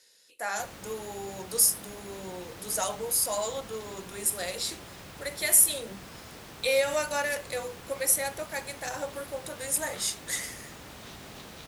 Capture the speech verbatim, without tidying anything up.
tá? Do, dos, do, dos álbuns solo do, do Slash, porque assim, eu agora eu comecei a tocar guitarra por conta do Slash.